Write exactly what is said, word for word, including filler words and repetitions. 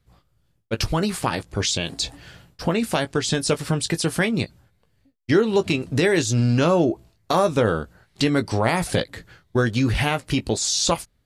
but twenty-five percent, twenty-five percent suffer from schizophrenia. You're looking, there is no other demographic where you have people suffer